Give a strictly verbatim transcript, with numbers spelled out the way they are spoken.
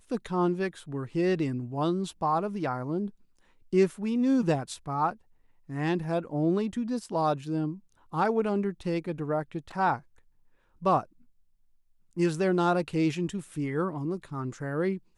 the convicts were hid in one spot of the island, if we knew that spot and had only to dislodge them, I would undertake a direct attack. But is there not occasion to fear, on the contrary,